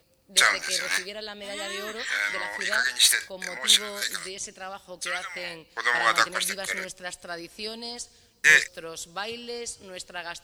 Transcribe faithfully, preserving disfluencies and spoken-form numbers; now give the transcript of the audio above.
desde que recibiera la medalla de oro de la ciudad con motivo de ese trabajo que hacen para mantener vivas nuestras tradiciones, nuestros bailes, nuestra gastronomía.